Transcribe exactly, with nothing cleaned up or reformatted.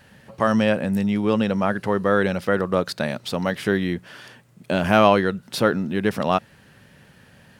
permit, and then you will need a migratory bird and a federal duck stamp. So make sure you uh, have all your certain your different licenses.